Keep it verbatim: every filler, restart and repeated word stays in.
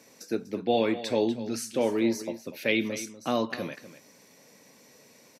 that the boy told the stories of the famous alchemy.